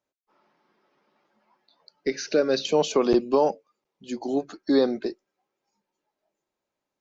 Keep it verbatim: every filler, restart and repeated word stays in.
(Exclamations sur les bancs du groupe U M P).